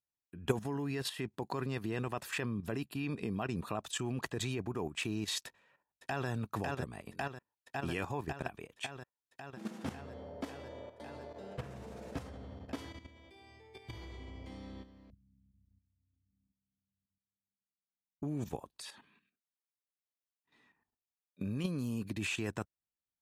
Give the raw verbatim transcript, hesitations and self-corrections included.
Dovoluje si pokorně věnovat všem velikým i malým chlapcům, kteří je budou číst, Allan Quatermain, jeho vypravěč. Úvod. Nyní, když je ta